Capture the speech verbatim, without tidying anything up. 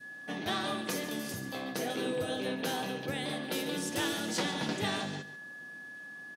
Mountains, tell the world about a brand new style.